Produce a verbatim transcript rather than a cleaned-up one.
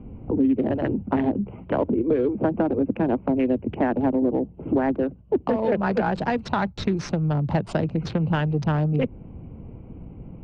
lead in, and I had stealthy moves. I thought it was kind of funny that the cat had a little swagger. Oh, my gosh. I've talked to some um, pet psychics from time to time.